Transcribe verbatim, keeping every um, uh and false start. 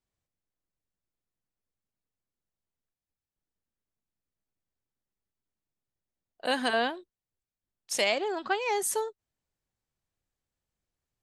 Aham. Sério? Não conheço.